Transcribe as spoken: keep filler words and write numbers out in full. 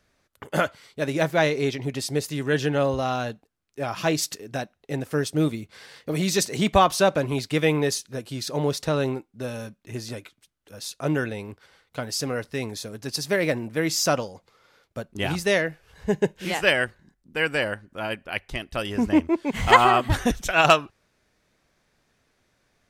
yeah, the F B I agent who dismissed the original uh, uh, heist that in the first movie. I mean, he's just he pops up and he's giving this like he's almost telling the his like uh, underling kind of similar things. So it's just very again very subtle, but yeah. he's there. he's yeah. there. They're there. I I can't tell you his name. uh, but, um,